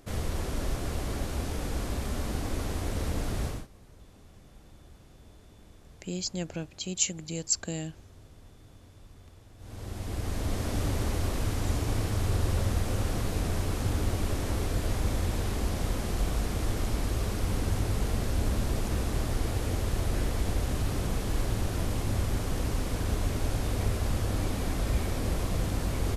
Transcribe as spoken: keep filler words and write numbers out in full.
песня про птичек детская.